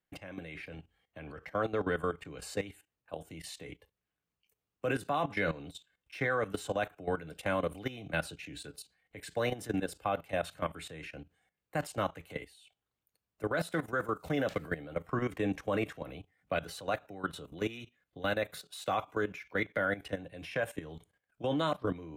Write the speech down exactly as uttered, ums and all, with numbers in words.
contamination and return the river to a safe, healthy state. But as Bob Jones, chair of the select board in the town of Lee, Massachusetts, explains in this podcast conversation, that's not the case. The Rest of River Cleanup Agreement approved in twenty twenty by the select boards of Lee, Lenox, Stockbridge, Great Barrington, and Sheffield will not remove